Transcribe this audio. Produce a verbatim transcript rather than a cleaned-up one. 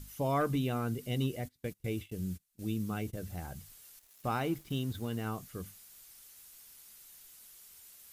far beyond any expectation we might have had. Five teams went out for